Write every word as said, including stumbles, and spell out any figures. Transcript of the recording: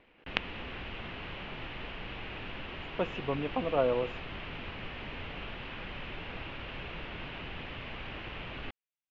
Спасибо, мне понравилось.